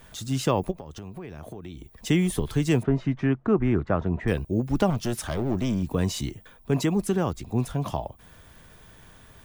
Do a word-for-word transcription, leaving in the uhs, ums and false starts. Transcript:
其绩效不保证未来获利，且与所推荐分析之个别有价证券无不当之财务利益关系。本节目资料仅供参考。